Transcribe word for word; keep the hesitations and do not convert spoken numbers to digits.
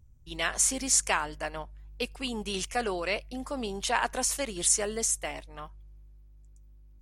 si riscaldano e quindi il calore incomincia a trasferirsi all'esterno.